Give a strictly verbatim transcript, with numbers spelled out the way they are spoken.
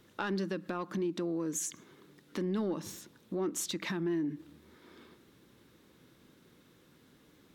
under the balcony doors. The north wants to come in.